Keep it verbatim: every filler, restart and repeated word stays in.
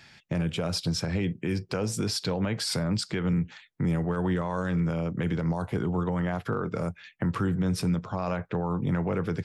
and adjust and say, hey, is, does this still make sense given, you know, where we are in the, maybe the market that we're going after, or the improvements in the product, or, you know, whatever the